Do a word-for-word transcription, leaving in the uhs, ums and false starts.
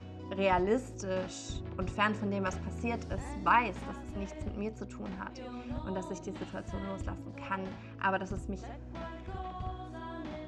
realistisch und fern von dem, was passiert ist, weiß, dass es nichts mit mir zu tun hat und dass ich die Situation loslassen kann, aber dass es mich